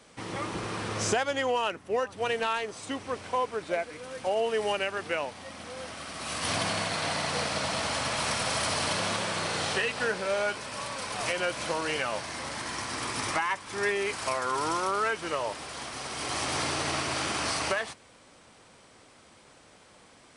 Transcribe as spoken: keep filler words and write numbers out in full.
seventy-one, four twenty-nine Super Cobra Jet, only one ever built. Shaker hood in a Torino. Factory original. Special.